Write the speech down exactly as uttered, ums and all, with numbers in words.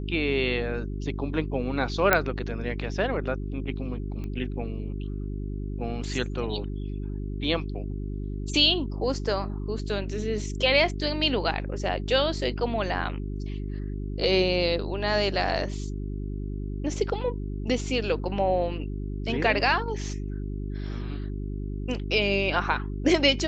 que se cumplen con unas horas lo que tendría que hacer, ¿verdad? Tienen que cumplir con, con un cierto tiempo. Sí, justo, justo. Entonces, ¿qué harías tú en mi lugar? O sea, yo soy como la, eh, una de las, no sé cómo decirlo, como encargados. Uh-huh. Eh, ajá. De hecho,